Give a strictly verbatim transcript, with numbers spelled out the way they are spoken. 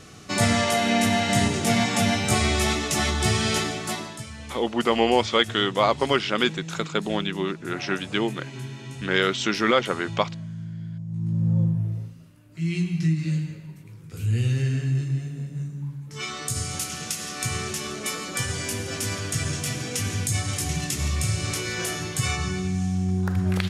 Au bout d'un moment, c'est vrai que... Bah, après, moi, j'ai jamais été très très bon au niveau euh, jeu vidéo, mais, mais euh, ce jeu-là, j'avais part...